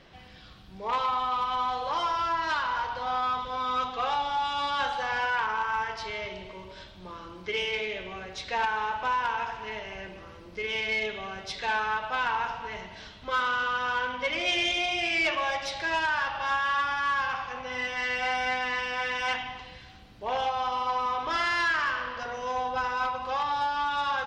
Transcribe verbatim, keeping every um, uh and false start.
Молодому козаченьку мандрівочка пахне, мандрівочка пахне, мандрівочка пахне. Помандрував